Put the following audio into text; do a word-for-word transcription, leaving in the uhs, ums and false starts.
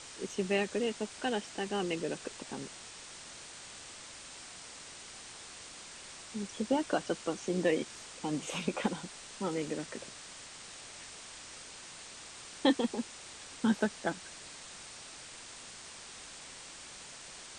渋谷区で、そこから下が目黒区って感じ。渋谷区はちょっとしんどい感じするから、まあ目黒区で。あ、そっか。